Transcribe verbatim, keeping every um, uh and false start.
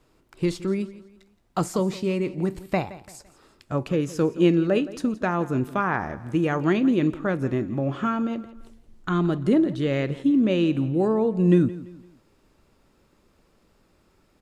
history associated with facts. Okay, so in late two thousand five, the Iranian president, Mohammed Ahmadinejad, he made world news.